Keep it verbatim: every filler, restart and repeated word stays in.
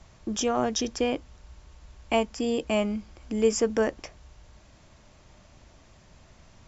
Georgette Attie and Lizabeth